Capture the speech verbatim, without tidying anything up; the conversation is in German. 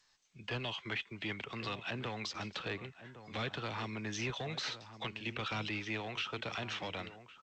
Dennoch möchten wir mit unseren Änderungsanträgen weitere Harmonisierungs- und Liberalisierungsschritte einfordern.